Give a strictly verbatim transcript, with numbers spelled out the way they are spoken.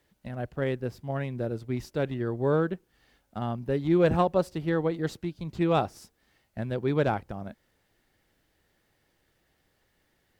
And I pray this morning that as we study your word, um, that you would help us to hear what you're speaking to us and that we would act on it.